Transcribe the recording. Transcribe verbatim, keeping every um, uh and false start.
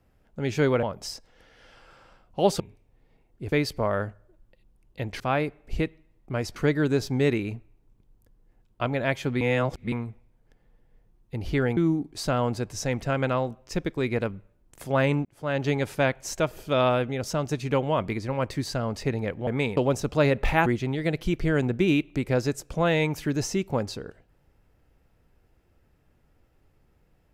Let me show you what it wants. Also, if spacebar, and if I hit my trigger this MIDI, I'm going to actually be being and hearing two sounds at the same time, and I'll typically get a flang flanging effect, stuff, uh, you know, sounds that you don't want, because you don't want two sounds hitting at once. I mean, but once the playhead passes region, you're going to keep hearing the beat because it's playing through the sequencer.